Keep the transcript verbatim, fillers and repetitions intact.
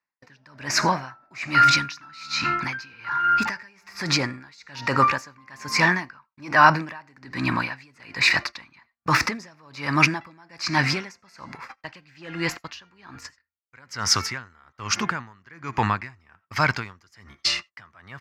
Też dobre słowa, uśmiech wdzięczności, nadzieja. I taka jest codzienność każdego pracownika socjalnego. Nie dałabym rady, gdyby nie moja wiedza i doświadczenie. Bo w tym zawodzie można pomagać na wiele sposobów, tak jak wielu jest potrzebujących. Praca socjalna to sztuka mądrego pomagania. Warto ją docenić. Kampania